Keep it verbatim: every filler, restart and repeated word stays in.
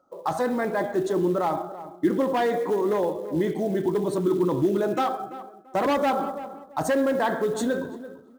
assignment act తెచ్చే ముందర ఇడుపులపాయలో మీకు మీ కుటుంబ సభ్యులకు ఉన్న భూములు ఎంత, తర్వాత అసైన్మెంట్ యాక్ట్ వచ్చిన